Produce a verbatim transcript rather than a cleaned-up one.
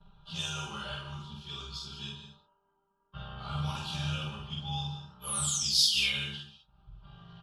Canada where everyone can feel included. I want a Canada where people don't have to be scared